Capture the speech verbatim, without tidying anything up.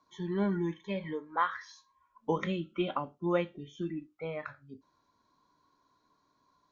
selon lequel Mars aurait été un poète solitaire né.